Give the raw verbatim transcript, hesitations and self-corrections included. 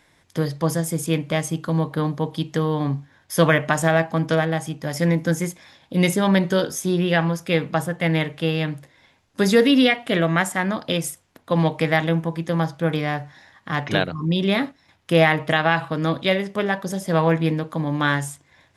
tu esposa se siente así como que un poquito sobrepasada con toda la situación. Entonces, en ese momento sí, digamos que vas a tener que, pues yo diría que lo más sano es como que darle un poquito más prioridad a tu Claro, familia que al trabajo, ¿no? Ya después la cosa se va volviendo como más